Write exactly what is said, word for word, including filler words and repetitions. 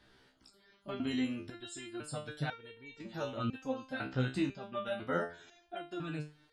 Unveiling the decisions of the cabinet meeting held on the twelfth and thirteenth of November at the Ministry